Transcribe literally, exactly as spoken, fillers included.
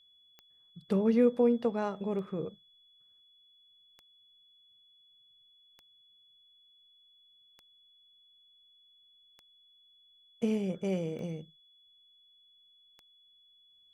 どういうポイントがゴルフ？ええ、ええ、ええ。